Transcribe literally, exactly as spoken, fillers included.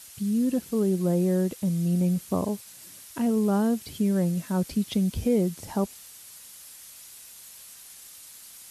beautifully layered and meaningful. I loved hearing how teaching kids helped